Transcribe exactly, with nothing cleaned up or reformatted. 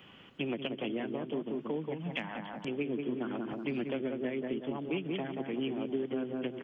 Nhưng mà trong thời gian đó tôi cũng cố gắng trả những cái người chủ nợ, nhưng mà cho gần đây thì tôi không biết sao mà tự nhiên họ đưa đơn